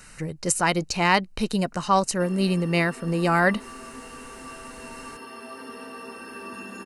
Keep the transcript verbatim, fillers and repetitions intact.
decided Tad, picking up the halter and leading the mare from the yard.